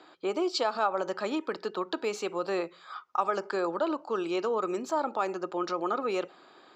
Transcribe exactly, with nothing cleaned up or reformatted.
எதேச்சையாக அவளது கையை பிடித்து தொட்டு பேசிய போது அவளுக்கு உடலுக்குள் ஏதோ ஒரு மின்சாரம் பாய்ந்தது போன்ற உணர்வு ஏற்